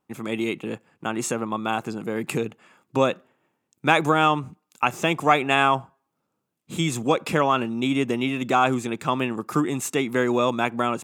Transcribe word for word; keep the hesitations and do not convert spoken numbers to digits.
from eighty-eight to ninety-seven. My math isn't very good. But Mack Brown, I think right now, he's what Carolina needed. They needed a guy who's going to come in and recruit in state very well. Mack Brown is